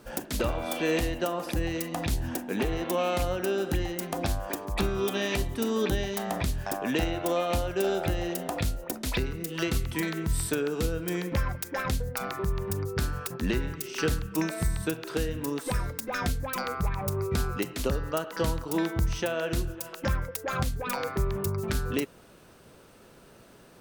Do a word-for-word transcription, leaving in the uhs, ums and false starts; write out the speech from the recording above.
Dansez, dansez, les bras levés. Tournez, tournez, les bras levés. Et l'étui se remue. Les chepousses se trémoussent. Les tomates en groupe chaloupent. Les